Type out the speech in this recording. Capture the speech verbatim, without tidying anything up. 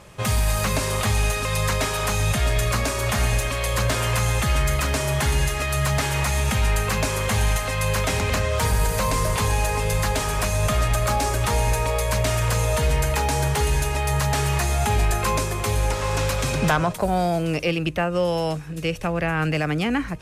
Vamos con el invitado de esta hora de la mañana.